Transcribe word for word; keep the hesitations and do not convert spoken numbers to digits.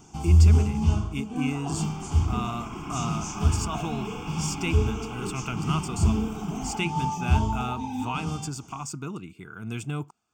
intimidating. It is uh, uh, a subtle statement, or sometimes not so subtle, statement that uh, violence is a possibility here, and there's no